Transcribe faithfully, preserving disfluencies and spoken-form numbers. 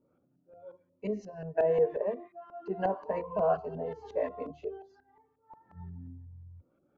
Isenbayeva did not take part in these championships.